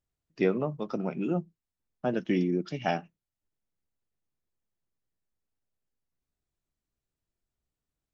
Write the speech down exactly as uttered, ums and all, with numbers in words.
Tiếng nó có cần ngoại ngữ không, hay là tùy khách hàng?